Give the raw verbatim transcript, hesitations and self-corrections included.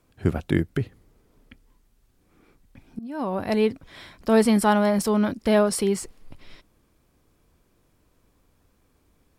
hyvä tyyppi. Joo, eli toisin sanoen sun teos siis